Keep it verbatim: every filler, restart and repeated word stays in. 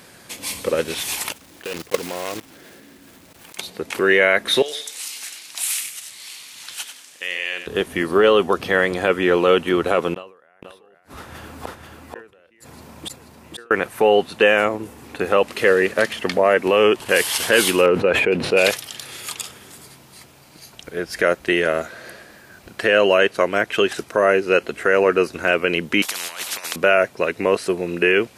but I just didn't put them on. It's the three axles. And if you really were carrying a heavier load, you would have another axle and it folds down to help carry extra wide load, extra heavy loads, I should say. It's got the, uh, the tail lights. I'm actually surprised that the trailer doesn't have any beacon lights on the back like most of them do.